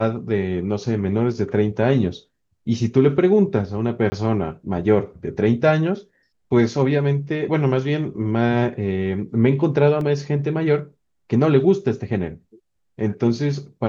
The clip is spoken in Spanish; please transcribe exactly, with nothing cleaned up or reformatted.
de, no sé, menores de treinta años. Y si tú le preguntas a una persona mayor de treinta años, pues obviamente, bueno, más bien ma- eh, me he encontrado a más gente mayor que no le gusta este género. Entonces,